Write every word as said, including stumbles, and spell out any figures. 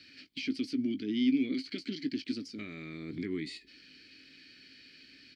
що це все буде. І, ну, розкажи трішки за це. А, дивись.